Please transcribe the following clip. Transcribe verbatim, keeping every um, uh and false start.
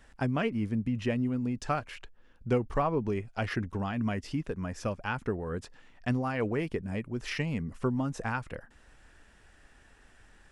I might even be genuinely touched, though probably I should grind my teeth at myself afterwards and lie awake at night with shame for months after.